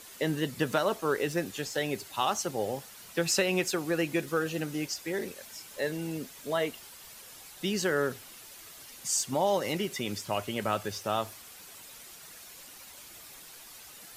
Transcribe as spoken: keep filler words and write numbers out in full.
and the developer isn't just saying it's possible, they're saying it's a really good version of the experience. And like, these are small indie teams talking about this stuff.